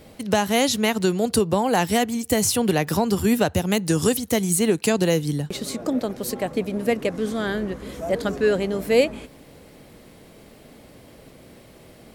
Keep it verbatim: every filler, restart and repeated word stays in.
Barège, maire de Montauban, la réhabilitation de la Grande Rue va permettre de revitaliser le cœur de la ville. Je suis contente pour ce quartier Ville Nouvelle qui a besoin hein, d'être un peu rénové.